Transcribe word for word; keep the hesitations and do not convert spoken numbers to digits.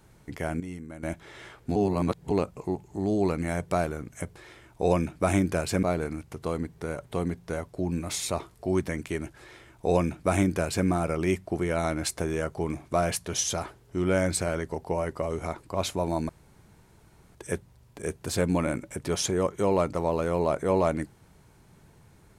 mikään niin menee. Luulen, luulen ja epäilen, että on vähintään sen epäilen, että toimittaja, toimittajakunnassa kuitenkin on vähintään se määrä liikkuvia äänestäjiä kuin väestössä yleensä, eli koko aikaa yhä kasvavan. Et, että semmoinen, että jos se jo, jollain tavalla jollain, jollain niin